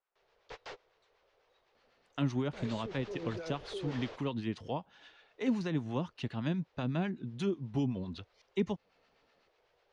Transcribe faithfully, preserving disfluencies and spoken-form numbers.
Un joueur qui n'aura pas été All-Star sous les couleurs de Détroit. Et vous allez voir qu'il y a quand même pas mal de beau monde. Et pour